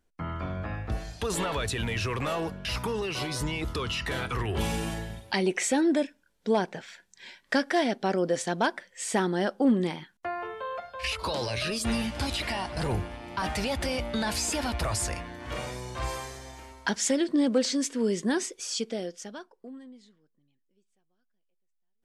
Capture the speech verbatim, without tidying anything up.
Познавательный журнал школа жизни точка ру. Александр Платов. Какая порода собак самая умная? школа жизни точка ру. Ответы на все вопросы. Абсолютное большинство из нас считают собак умными животными.